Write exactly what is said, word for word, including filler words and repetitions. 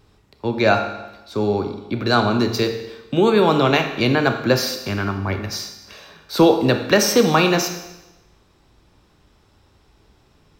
ஓகேயா? ஸோ இப்படி தான் வந்துச்சு. மூவி வந்தோடனே என்னென்ன ப்ளஸ் என்னென்ன மைனஸ். ஸோ இந்த ப்ளஸ்ஸு மைனஸ்